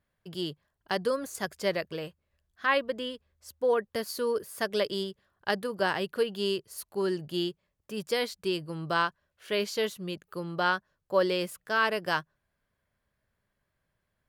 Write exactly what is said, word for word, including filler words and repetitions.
ꯒꯤ ꯑꯗꯨꯝ ꯁꯛꯆꯔꯛꯂꯦ, ꯍꯥꯏꯕꯗꯤ ꯁ꯭ꯄꯣꯔꯠꯇꯁꯨ ꯁꯛꯂꯛꯏ, ꯑꯗꯨꯒ ꯑꯩꯈꯣꯏꯒꯤ ꯁ꯭ꯀꯨꯜꯒꯤ ꯇꯤꯆꯔꯁ ꯗꯦꯒꯨꯝꯕ, ꯐ꯭ꯔꯦꯁꯔꯁ ꯃꯤꯠꯀꯨꯝꯕ ꯀꯣꯂꯦꯖ ꯀꯥꯔꯒ